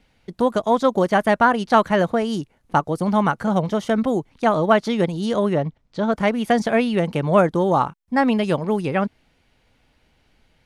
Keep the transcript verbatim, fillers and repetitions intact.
多个欧洲国家在巴黎召开了会议，法国总统马克宏就宣布要额外支援一亿欧元，折合台币三十二亿元给摩尔多瓦。难民的涌入也让